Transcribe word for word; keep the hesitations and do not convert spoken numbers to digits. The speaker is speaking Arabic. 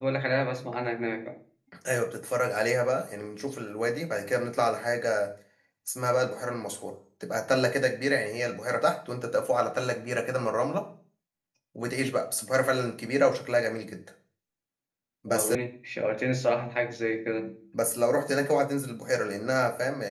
باقول لك عليها باسمع عنها هناك بقى. أيوه بتتفرّج عليها بقى، يعني بنشوف الوادي بعد كده بنطلع على حاجة اسمها بقى البحيرة المسحورة، تبقى تَلّة كده كبيرة، يعني هي البحيرة تحت وأنت بتبقى فوق على تَلّة كبيرة كده من الرملة، وبتعيش بقى، بس البحيرة فعلًا كبيرة وشكلها جميل جدًا. بس شوقتني شوقتني الصراحة لحاجة زي كده. بس لو رُحت هناك اوعى تنزل البحيرة لإنها فاهم،